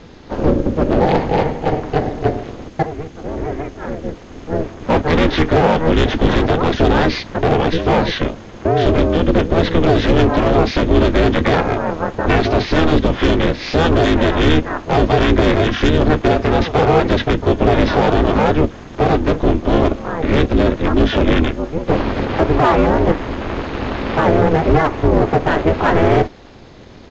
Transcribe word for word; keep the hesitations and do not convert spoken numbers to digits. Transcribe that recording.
Política, políticos internacionais era mais fácil, sobretudo depois que o Brasil entrou na Segunda Grande Guerra. Nestas cenas do filme Samba e Meli, Alvarenga e Ranchinho repetem as paródias que popularizaram no rádio para decompor Hitler e Mussolini. A Baiana, Baiana e a sua, fazer parece.